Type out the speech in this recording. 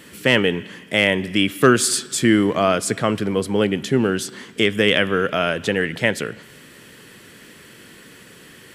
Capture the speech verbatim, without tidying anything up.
famine and the first to uh, succumb to the most malignant tumors if they ever uh, generated cancer.